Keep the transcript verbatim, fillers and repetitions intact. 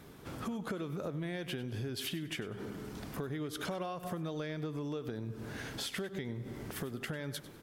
Who could have imagined his future? For he was cut off from the land of the living, stricken for the transgression.